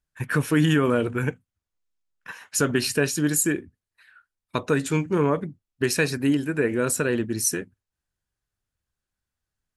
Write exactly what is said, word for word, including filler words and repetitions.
Kafayı yiyorlardı. Mesela Beşiktaşlı birisi, hatta hiç unutmuyorum abi, Beşiktaşlı değildi de Galatasaraylı birisi